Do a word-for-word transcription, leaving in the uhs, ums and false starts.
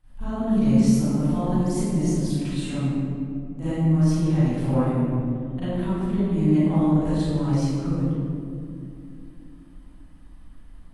Palamedes thought of all the sicknesses which destroyed. Then was he heavy for him, and comforted him in all the better wise he could.